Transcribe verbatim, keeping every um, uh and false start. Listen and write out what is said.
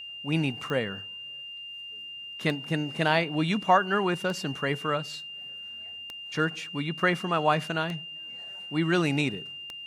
We need prayer. Can can can I, will you partner with us and pray for us? Church, will you pray for my wife and I? We really need it.